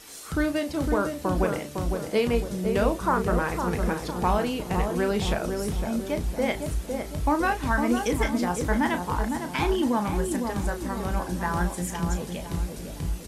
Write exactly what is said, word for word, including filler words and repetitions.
proven to proven work to for women. For women. They make they no, make compromise no compromise when it comes to quality, and it really shows. Really shows. And get this, Hormone Harmony Hormone isn't Harmony just for menopause. menopause. Any woman with symptoms of hormonal imbalances can take it.